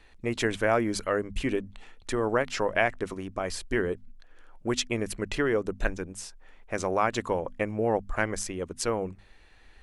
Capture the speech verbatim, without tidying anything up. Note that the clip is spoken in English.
Nature's values are imputed to her retroactively by spirit, which in its material dependence has a logical and moral primacy of its own.